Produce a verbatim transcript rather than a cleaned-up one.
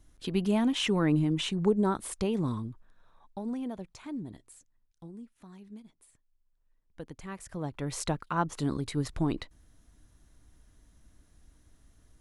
She began assuring him she would not stay long. Only another ten minutes. Only five minutes. But the tax collector stuck obstinately to his point.